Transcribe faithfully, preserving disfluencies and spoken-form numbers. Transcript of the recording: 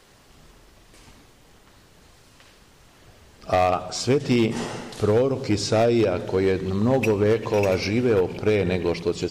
A sveti prorok Isaija, koji je mnogo vekova živeo pre nego što će